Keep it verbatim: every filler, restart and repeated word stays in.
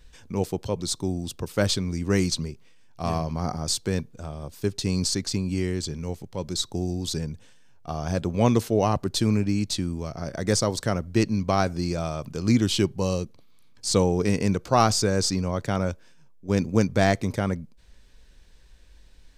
Norfolk Public Schools professionally raised me. Um, yeah. I, I spent uh, fifteen, sixteen years in Norfolk Public Schools, and uh, had the wonderful opportunity to, uh, I, I guess I was kind of bitten by the uh, the leadership bug. So in, in the process, you know, I kind of went went back and kind of